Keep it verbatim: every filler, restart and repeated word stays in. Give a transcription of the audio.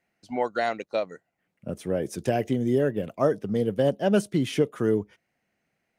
There's more ground to cover. That's right. So tag team of the year again, Art, the main event, M S P Shook Crew,